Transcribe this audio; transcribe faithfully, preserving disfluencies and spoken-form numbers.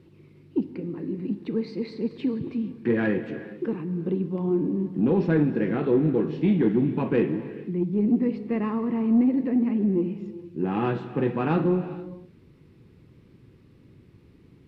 ¿Y qué mal bicho es ese, Chuti? ¿Qué ha hecho? Gran bribón. Nos ha entregado un bolsillo y un papel. Leyendo estará ahora en él, doña Inés. ¿La has preparado?